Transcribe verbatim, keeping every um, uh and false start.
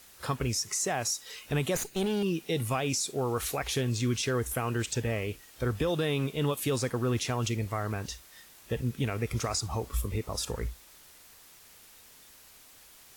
company's success. And I guess any advice or reflections you would share with founders today that are building in what feels like a really challenging environment that, you know, they can draw some hope from PayPal's story.